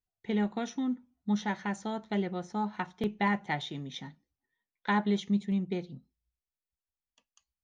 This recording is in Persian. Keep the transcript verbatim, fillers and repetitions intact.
پلاکاشون، مشخصات و لباسا هفته بعد تشییع میشن. قبلش میتونیم بریم.